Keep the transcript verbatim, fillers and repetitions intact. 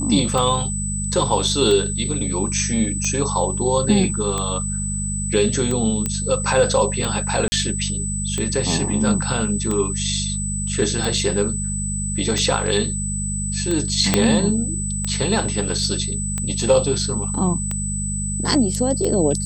地方正好是一个旅游区，所以好多那个人就用呃拍了照片，还拍了视频，所以在视频上看就确实还显得比较吓人。是前前两天的事情，你知道这个事吗？嗯，那你说这个我